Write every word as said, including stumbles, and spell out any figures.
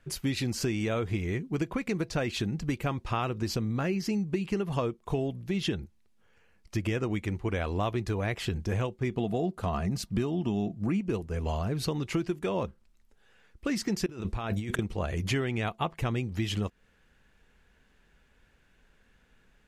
It's Vision C E O here with a quick invitation to become part of this amazing beacon of hope called Vision. Together we can put our love into action to help people of all kinds build or rebuild their lives on the truth of God. Please consider the part you can play during our upcoming Vision.